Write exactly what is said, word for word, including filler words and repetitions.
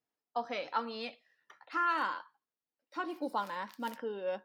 โอเคเอางี้ถ้าเท่าที่กูฟังนะมันคือ